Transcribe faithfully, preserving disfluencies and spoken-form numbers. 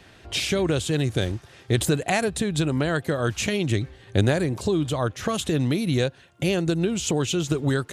showed us anything, it's that attitudes in America are changing, and that includes our trust in media and the news sources that we're